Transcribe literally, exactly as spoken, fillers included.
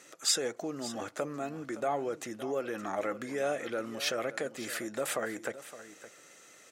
سيكون مهتما بدعوة دول عربية إلى المشاركة في دفع